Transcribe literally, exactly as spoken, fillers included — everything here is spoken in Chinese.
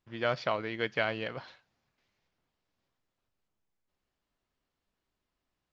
比较小的一个家业吧。